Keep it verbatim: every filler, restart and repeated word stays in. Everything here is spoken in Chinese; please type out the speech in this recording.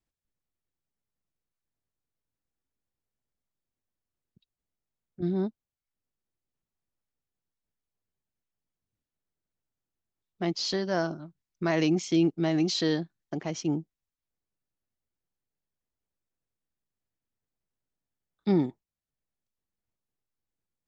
嗯哼，买吃的，买零食，买零食，很开心。嗯。